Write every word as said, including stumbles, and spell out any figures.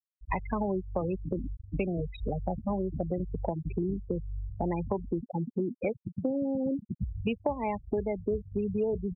I can't wait for it to finish. Like, I can't wait for them to complete it. And I hope they complete it soon. Before I uploaded this video, the